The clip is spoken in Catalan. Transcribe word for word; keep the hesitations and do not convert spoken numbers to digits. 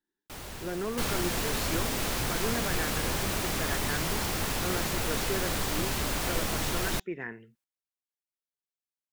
La no localització per una vegada no comportarà canvis en la situació d'actiu de la persona aspirant.